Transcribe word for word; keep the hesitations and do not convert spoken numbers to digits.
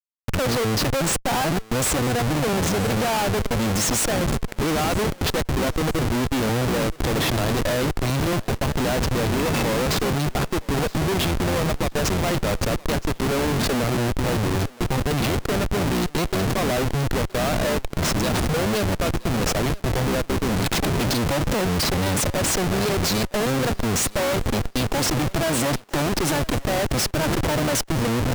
pra gente gostar desse maravilhoso. Obrigada, querido, sucesso. Obrigado, obrigado pelo convite, Onda, Paulo Schneider. É incrível compartilhar de Brasil afora sobre arquitetura e do Egito na plateia sem vaidade, sabe? Porque a arquitetura é um cenário muito vaidoso. Então, o Egito é na convite, quem tem que falar e tem que trocar é a fome e a vontade de comer, sabe? Então, obrigado pelo convite. Muito importante, né? Essa parceria de Onda com o Step e conseguir trazer tantos arquitetos para ficar mais por dentro.